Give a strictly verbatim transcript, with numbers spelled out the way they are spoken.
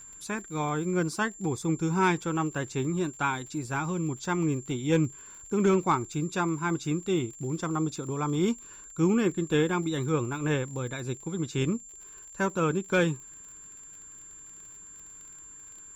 Xét gói ngân sách bổ sung thứ hai cho năm tài chính hiện tại trị giá hơn một trăm nghìn tỷ yên, tương đương khoảng chín trăm hai mươi chín tỷ bốn trăm năm mươi triệu đô la Mỹ, cứu nền kinh tế đang bị ảnh hưởng nặng nề bởi đại dịch covid mười chín. Theo tờ Nikkei,